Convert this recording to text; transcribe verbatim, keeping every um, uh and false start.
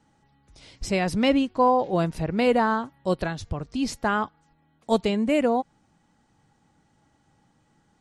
Seas médico o enfermera o transportista o tendero